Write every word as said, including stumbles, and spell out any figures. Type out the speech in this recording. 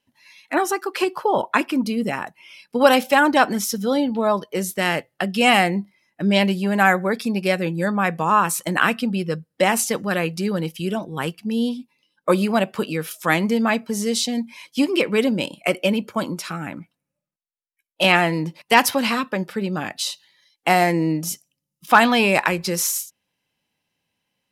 And I was like, okay, cool. I can do that. But what I found out in the civilian world is that, again, Amanda, you and I are working together and you're my boss and I can be the best at what I do. And if you don't like me or you want to put your friend in my position, you can get rid of me at any point in time. And that's what happened pretty much. And finally, I just